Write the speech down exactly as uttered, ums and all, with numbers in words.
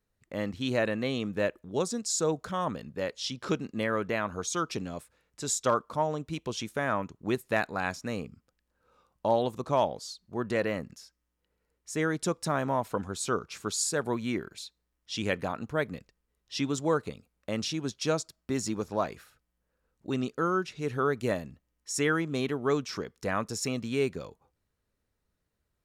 and he had a name that wasn't so common that she couldn't narrow down her search enough to start calling people she found with that last name. All of the calls were dead ends. Sari took time off from her search for several years. She had gotten pregnant, she was working, and she was just busy with life. When the urge hit her again, Sari made a road trip down to San Diego.